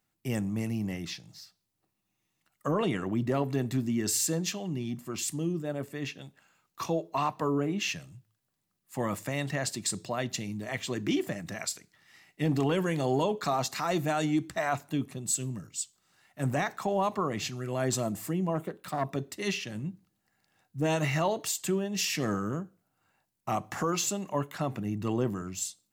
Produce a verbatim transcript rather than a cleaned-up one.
in many nations. Earlier, we delved into the essential need for smooth and efficient cooperation for a fantastic supply chain to actually be fantastic in delivering a low-cost, high-value path to consumers. And that cooperation relies on free market competition that helps to ensure a person or company delivers